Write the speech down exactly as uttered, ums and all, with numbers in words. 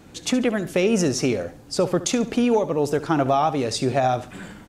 Two different phases here. So for two p orbitals, they're kind of obvious. You have